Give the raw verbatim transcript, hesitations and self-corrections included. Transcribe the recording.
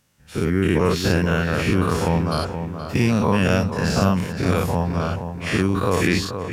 Förutsättningar tillgångar, tillgångar samt tillgångar, sjukhus,